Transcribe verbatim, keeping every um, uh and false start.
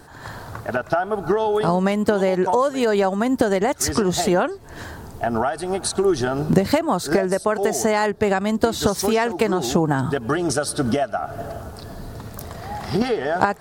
aumento del odio y aumento de la exclusión, dejemos que el deporte sea el pegamento social que nos una.